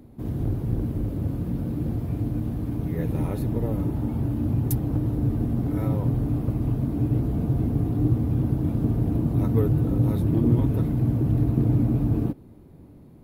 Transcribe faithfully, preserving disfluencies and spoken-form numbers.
Iya tahu sih bro. Oh. Aku harus memutar.